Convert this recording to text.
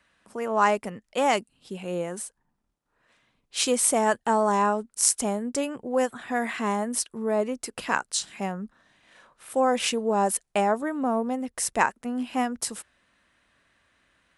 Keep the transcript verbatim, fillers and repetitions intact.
like an egg he is," she said aloud, standing with her hands ready to catch him, for she was every moment expecting him to